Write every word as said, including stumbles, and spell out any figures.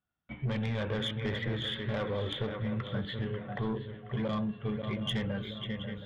Many other species have also been considered to belong to the genus.